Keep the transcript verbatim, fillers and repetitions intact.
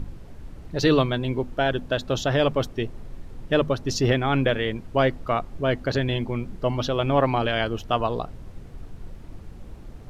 Ja silloin me niin kuin päädyttäisiin tuossa helposti, helposti siihen underiin, vaikka, vaikka se niin kuin tuommoisella normaaliajatustavalla